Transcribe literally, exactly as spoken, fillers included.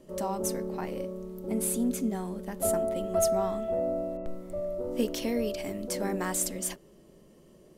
The dogs were quiet and seemed to know that something was wrong. They carried him to our master's house.